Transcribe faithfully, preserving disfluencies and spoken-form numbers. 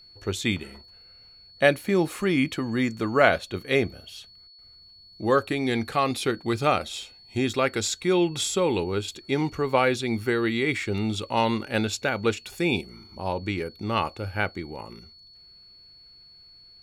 proceeding, and feel free to read the rest of Amos. Working in concert with us, he's like a skilled soloist improvising variations on an established theme, albeit not a happy one.